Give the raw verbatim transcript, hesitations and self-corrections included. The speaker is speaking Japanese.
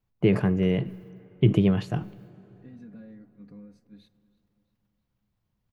っていう感じで行ってきました。え、じゃあ大学の友達と一緒